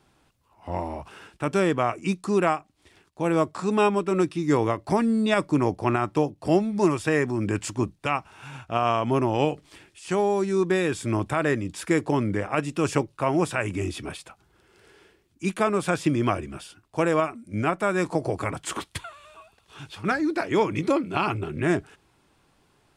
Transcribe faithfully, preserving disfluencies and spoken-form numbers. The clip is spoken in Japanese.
はあ、例えばイクラ、これは熊本の企業がこんにゃくの粉と昆布の成分で作ったあものを醤油ベースのタレに漬け込んで味と食感を再現しました。イカの刺身もあります。これはナタデココから作ったそない言うたらよう似とんな、あんなんね。